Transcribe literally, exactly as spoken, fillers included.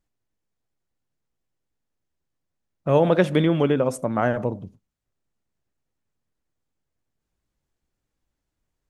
هو ما جاش بين يوم وليله اصلا معايا برضه.